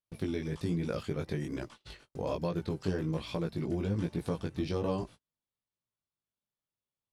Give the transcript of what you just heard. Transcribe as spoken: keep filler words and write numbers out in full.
في الليلتين الأخيرتين. وبعد توقيع المرحلة الأولى من اتفاق التجارة